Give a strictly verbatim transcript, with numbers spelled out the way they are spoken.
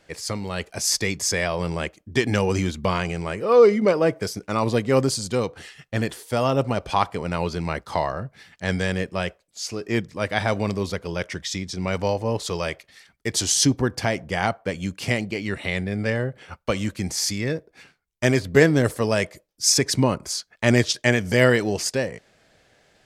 It's some like estate sale and like didn't know what he was buying and like, oh, you might like this. And I was like, yo, this is dope. And it fell out of my pocket when I was in my car. And then it like, it like I have one of those like electric seats in my Volvo. So like it's a super tight gap that you can't get your hand in there, but you can see it. And it's been there for like six months and it's, and it there it will stay.